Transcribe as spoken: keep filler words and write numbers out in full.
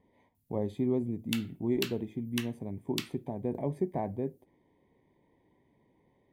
وهيشيل وزن تقيل ويقدر يشيل بيه مثلا فوق الست عداد او ست عداد،